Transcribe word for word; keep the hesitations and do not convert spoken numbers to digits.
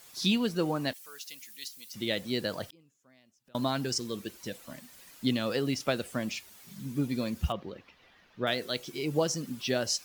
he was the one that first introduced me to the idea that, like, in France, Belmondo's a little bit different, you know, at least by the French movie-going public, right? Like, it wasn't just